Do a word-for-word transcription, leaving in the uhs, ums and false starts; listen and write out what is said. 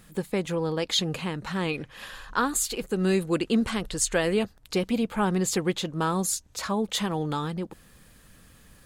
the federal election campaign. Asked if the move would impact Australia, Deputy Prime Minister Richard Marles told Channel nine it